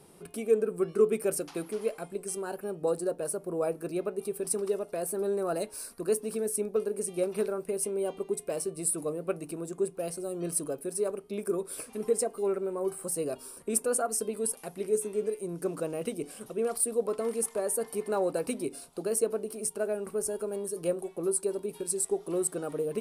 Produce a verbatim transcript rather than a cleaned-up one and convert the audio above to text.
की के अंदर विड्रॉ भी कर सकते हो, क्योंकि एप्लीकेशन मार्केट में बहुत ज़्यादा पैसा प्रोवाइड कर रही है। पर देखिए फिर से मुझे यहाँ पर पैसे मिलने वाले हैं। तो गाइस देखिए मैं सिंपल तरीके से गेम खेल रहा हूँ, फिर से मैं यहाँ पर कुछ पैसे जीत चुका हूँ। यहाँ पर देखिए मुझे कुछ पैसा जो मिल चुका है। फिर से यहाँ पर क्लिक करो एंड फिर से आपका वॉलेट में अमाउंट फंसेगा। इस तरह से आप सभी को इस एप्लीकेशन के अंदर इनकम करना है, ठीक है। अभी मैं आप सभी को बताऊँ कि इस पैसा कितना होता है, ठीक है। तो गाइस यहाँ पर देखिए इस तरह का इंटरफेस है। मैंने गेम को क्लोज किया तो फिर से इसको क्लोज करना पड़ेगा, ठीक है।